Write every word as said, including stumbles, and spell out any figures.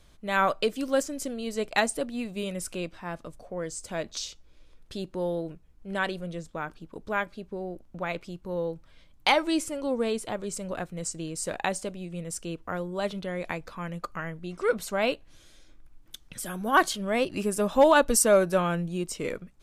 Now, if you listen to music, S W V and Xscape have, of course, touched people, not even just black people, black people, white people, every single race, every single ethnicity. So S W V and Xscape are legendary, iconic R and B groups, right? So I'm watching, right? Because the whole episode's on YouTube.